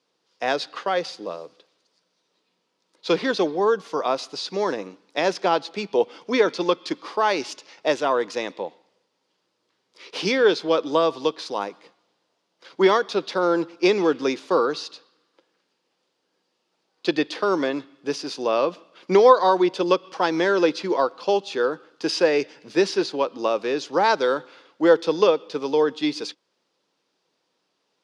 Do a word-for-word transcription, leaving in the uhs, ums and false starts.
as Christ loved. So here's a word for us this morning. As God's people, we are to look to Christ as our example. Here is what love looks like. We aren't to turn inwardly first to determine this is love, nor are we to look primarily to our culture to say this is what love is. Rather, we are to look to the Lord Jesus.